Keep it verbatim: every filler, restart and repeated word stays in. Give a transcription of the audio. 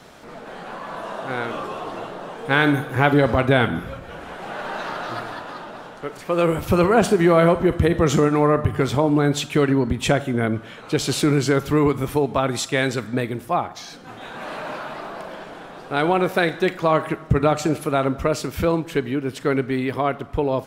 Uh, and Javier Bardem. But for the, for the rest of you, I hope your papers are in order because Homeland Security will be checking them just as soon as they're through with the full body scans of Megan Fox. And I want to thank Dick Clark Productions for that impressive film tribute. It's going to be hard to pull off